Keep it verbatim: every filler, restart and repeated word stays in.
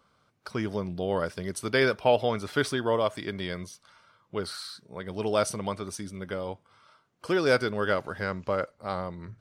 Cleveland lore, I think. It's the day that Paul Hoynes officially wrote off the Indians with like a little less than a month of the season to go. Clearly that didn't work out for him, but um,